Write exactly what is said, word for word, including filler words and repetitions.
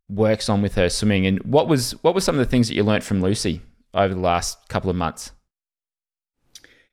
works on with her swimming. And what was what were some of the things that you learnt from Lucy over the last couple of months?